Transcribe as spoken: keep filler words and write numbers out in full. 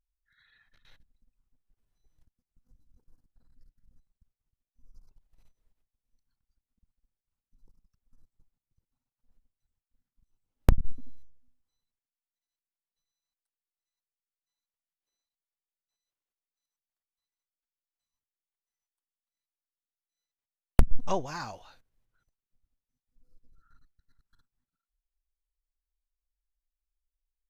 Oh, wow.